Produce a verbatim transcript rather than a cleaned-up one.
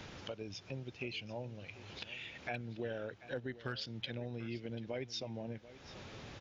but is invitation only, and where every person can only even invite someone if